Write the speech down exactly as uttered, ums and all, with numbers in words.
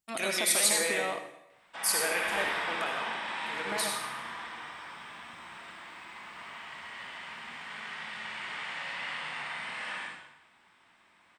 Creo o sea, que eso por se ejemplo, ve, se ve a ver, reculpa, ¿no? Yo creo que claro. es...